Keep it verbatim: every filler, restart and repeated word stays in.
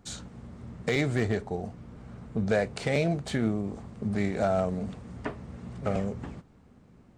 a vehicle that came to the um, uh,